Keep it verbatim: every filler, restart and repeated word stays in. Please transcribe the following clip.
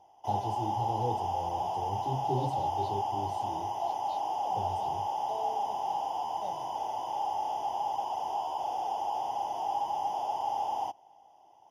那就是他们会怎么怎么去推传这些故事，这样子。